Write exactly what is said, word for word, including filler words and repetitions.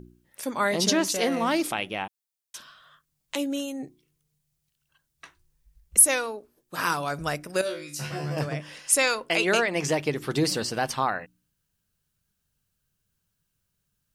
From R H O J. And just in life, I guess. I mean, so, wow, I'm like literally two months away. So, and I, you're I, an executive producer, so that's hard.